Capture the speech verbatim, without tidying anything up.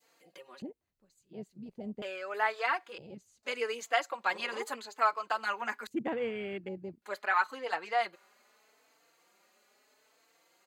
Pues sí, es Vicente Olaya, que es periodista, es compañero, de hecho nos estaba contando algunas cositas de, de, de pues trabajo y de la vida de...